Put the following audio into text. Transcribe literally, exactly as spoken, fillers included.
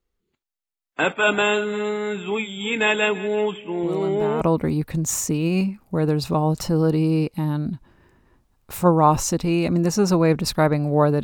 Well, embattled, or you can see where there's volatility and ferocity. I mean, this is a way of describing war that